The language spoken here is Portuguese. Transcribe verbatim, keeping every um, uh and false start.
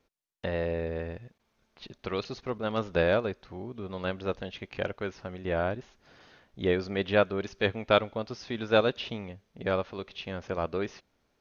É, te- trouxe os problemas dela e tudo, não lembro exatamente o que que era, coisas familiares. E aí os mediadores perguntaram quantos filhos ela tinha. E ela falou que tinha, sei lá, dois.